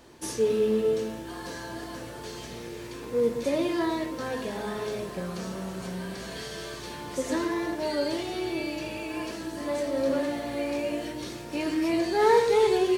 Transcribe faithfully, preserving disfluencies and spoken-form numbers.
See, with daylight my guy gone, 'cause I believe there's a way you can love any